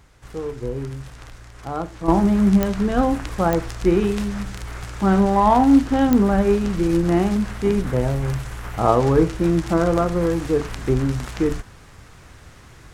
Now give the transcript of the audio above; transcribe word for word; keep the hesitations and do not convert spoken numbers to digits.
So they are combing his milk-white steed, when long-term Lady Nancy Bell are wishing her lover good speed, good